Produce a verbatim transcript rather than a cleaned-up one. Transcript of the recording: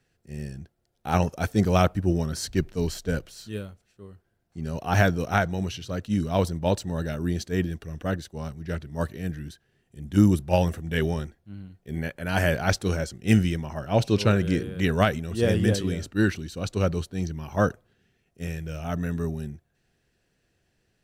And I don't, I think a lot of people want to skip those steps. Yeah, for sure. You know, I had the, I had moments just like you. I was in Baltimore. I got reinstated and put on practice squad. We drafted Mark Andrews, and dude was balling from day one. Mm-hmm. And that, and I had, I still had some envy in my heart. I was still oh, trying to get, yeah. get right, you know what I'm yeah, saying, yeah, mentally yeah. and spiritually. So I still had those things in my heart. And uh, I remember when